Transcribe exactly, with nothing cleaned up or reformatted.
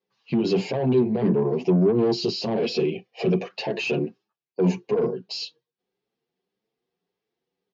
He was a founding member of the Royal Society for the Protection of Birds.